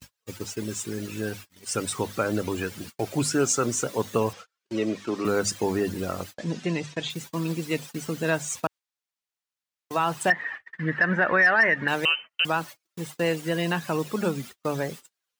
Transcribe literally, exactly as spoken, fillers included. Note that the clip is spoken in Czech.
A to si myslím, že jsem schopen, nebo že pokusil jsem se o to jim tuhle zpověď dát. Ty nejstarší vzpomínky z dětství jsou teda z válce. Mě tam zaujala jedna věc. Vy jste jezdili na chalupu do Vítkovic